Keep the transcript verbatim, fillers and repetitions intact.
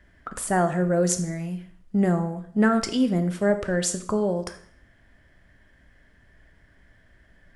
Sell her rosemary. No, not even for a purse of gold.